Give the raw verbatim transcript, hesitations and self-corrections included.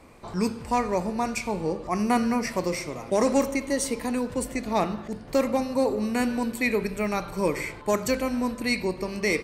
লুৎফর রহমান সহ অন্যান্য সদস্যরা। পরবর্তীতে সেখানে উপস্থিত হন উত্তরবঙ্গ উন্নয়ন মন্ত্রী রবীন্দ্রনাথ ঘোষ, পর্যটন মন্ত্রী গৌতম দেব,